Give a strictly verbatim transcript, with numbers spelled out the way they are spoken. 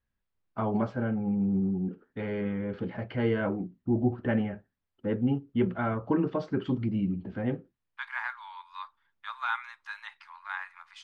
او مثلا آه، في الحكايه وجوه تانية، فاهمني؟ يبقى كل فصل بصوت جديد، انت فاهم؟ فكرة حلوة والله. يلا يا عم نبدأ نحكي، والله عادي مفيش